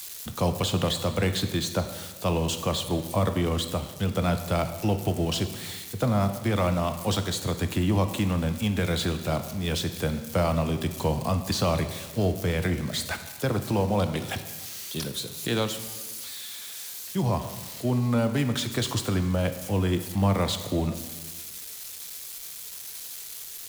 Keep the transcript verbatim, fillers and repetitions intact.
kauppasodasta, Brexitistä, talouskasvuarvioista, miltä näyttää loppuvuosi. Ja tänään vieraina osakestrategi Juha Kinnunen Inderesiltä ja sitten pääanalyytikko Antti Saari O P-ryhmästä. Tervetuloa molemmille. Kiitoksia. Kiitos. Juha, kun viimeksi keskustelimme, oli marraskuun